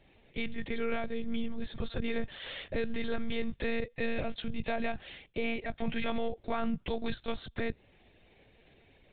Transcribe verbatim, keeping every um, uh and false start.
e deteriorate, il minimo che si possa dire, eh, dell'ambiente eh, al sud Italia, e appunto diciamo quanto questo aspetto